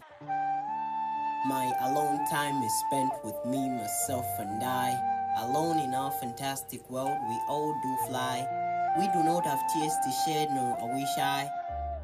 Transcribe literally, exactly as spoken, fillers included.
My alone time is spent with me, myself and I. Alone in our fantastic world, we all do fly. We do not have tears to shed, nor are we shy.